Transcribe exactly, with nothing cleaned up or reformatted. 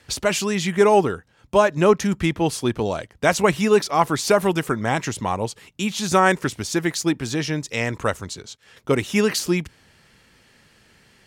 especially as you get older. But no two people sleep alike. That's why Helix offers several different mattress models, each designed for specific sleep positions and preferences. Go to helix sleep.